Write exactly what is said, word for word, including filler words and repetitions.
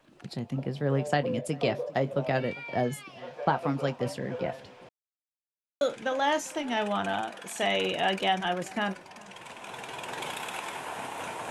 which I think is really exciting. It's a gift. I look at it as platforms like this are a gift. The last thing I want to say, again, I was kind of